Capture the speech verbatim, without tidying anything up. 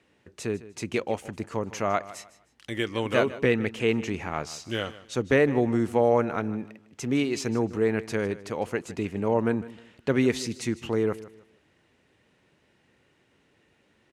to, to get offered the contract and get loaned that out. Ben McKendry has. Yeah. So Ben will move on, and to me, it's a no-brainer to to offer it to Davy Norman, W F C two player of